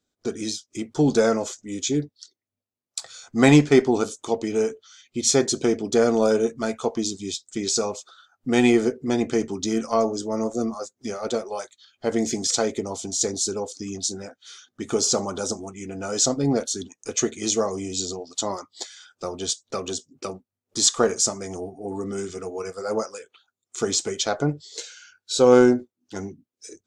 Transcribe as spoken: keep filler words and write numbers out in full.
that he's, he pulled down off YouTube. Many people have copied it. He said to people, download it, make copies of you for yourself. Many of it, many people did. I was one of them. I, you know, I don't like having things taken off and censored off the internet because someone doesn't want you to know something. That's a, a trick Israel uses all the time. They'll just, they'll just, they'll discredit something or, or remove it or whatever. They won't let free speech happen. So, and